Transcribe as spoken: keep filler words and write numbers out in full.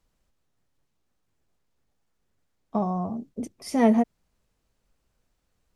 哦，现在他